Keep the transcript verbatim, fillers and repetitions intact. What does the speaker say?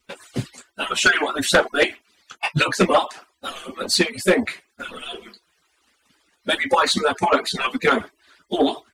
Uh, I'll show you what they've sent me. Look them up um, and see what you think. Um, maybe buy some of their products and have a go. Or